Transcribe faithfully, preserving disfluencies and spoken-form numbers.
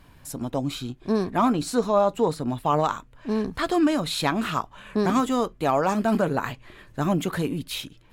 什么东西，嗯，然后你事后要做什么 follow up， 嗯，他都没有想好，然后就吊儿郎当的来，然后你就可以预期